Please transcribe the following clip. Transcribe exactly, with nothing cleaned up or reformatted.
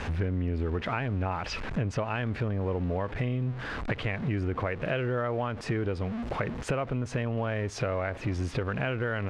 Vim user, which I am not. And so I am feeling a little more pain. I can't use the quite the editor I want to. It doesn't quite set up in the same way. So I have to use this different editor, and